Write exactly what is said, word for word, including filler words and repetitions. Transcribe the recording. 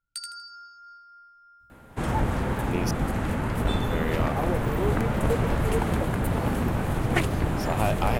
These very often. So I, I